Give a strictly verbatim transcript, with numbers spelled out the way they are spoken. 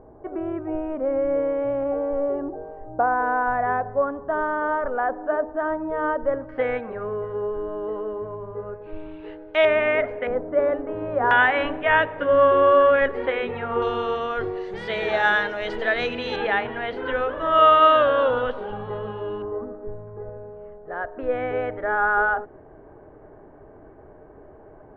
Viviré para contar las hazañas del Señor. Este es el día en que actuó el Señor, sea nuestra alegría y nuestro gozo. La piedra